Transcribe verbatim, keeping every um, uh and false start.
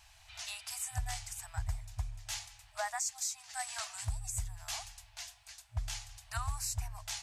いけずなナイト様ね。私の心配を胸にするの？どうしても